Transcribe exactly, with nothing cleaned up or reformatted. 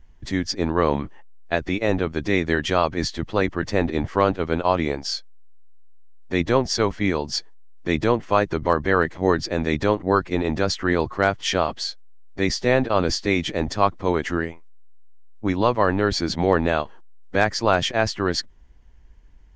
prostitutes in Rome, at the end of the day their job is to play pretend in front of an audience. They don't sow fields, they don't fight the barbaric hordes, and they don't work in industrial craft shops. They stand on a stage and talk poetry. We love our nurses more now, backslash asterisk